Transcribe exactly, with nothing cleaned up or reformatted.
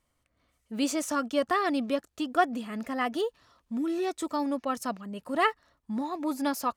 विशेषज्ञता अनि व्यक्तिगत ध्यानका लागि मूल्य चुकाउनुपर्छ भन्ने कुरा म बुझ्न सक्छु।